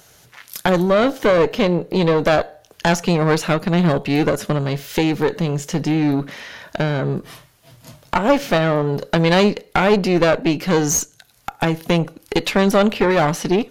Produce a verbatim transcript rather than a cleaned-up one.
I love the, can, you know, that asking your horse, how can I help you? That's one of my favorite things to do. Um, I found, I mean, I, I do that because I think it turns on curiosity.